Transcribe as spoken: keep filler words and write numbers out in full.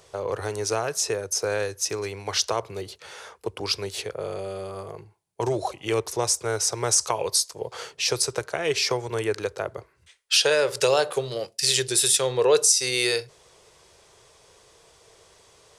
організація, це цілий масштабний, потужний е, рух. І от, власне, саме скаутство. Що це таке і що воно є для тебе? Ще в далекому тисяча дев'ятсот сьомому році